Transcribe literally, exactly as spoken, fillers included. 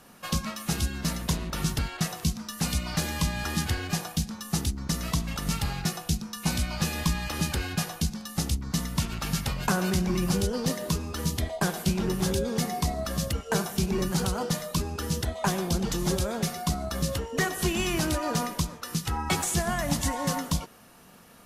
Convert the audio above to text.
I'm in the mood, I'm feeling rude, I'm feeling hot, I want to work, the feeling exciting.